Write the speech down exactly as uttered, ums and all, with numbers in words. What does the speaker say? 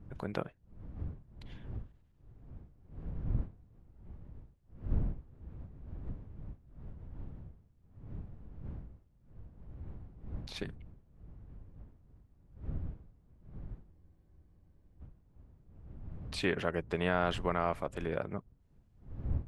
Cuéntame. Sí. Sí, o sea que tenías buena facilidad, ¿no?